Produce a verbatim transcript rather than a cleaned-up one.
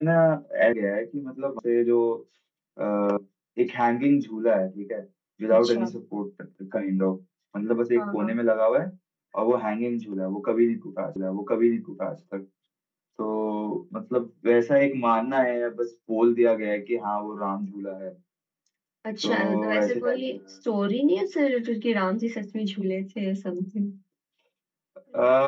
ना ऐसा है कि मतलब से जो अ, एक हैंगिंग झूला है, ठीक है, विदाउट एनी अच्छा। सपोर्ट काइंड ऑफ, मतलब बस एक हाँ कोने हाँ। में लगा हुआ है। और वो हैंगिंग झूला है, वो कभी नहीं टूटा आज, वो कभी नहीं टूटा आज तक। तो मतलब वैसा एक मानना है, या बस बोल दिया गया है कि हाँ वो राम झूला है। अच्छा, मतलब तो ऐसे ऐसे टाइप कोई का है। स्टोरी नहीं है उससे रिलेटेड कि राम जी सच में झूले थे समथिंग?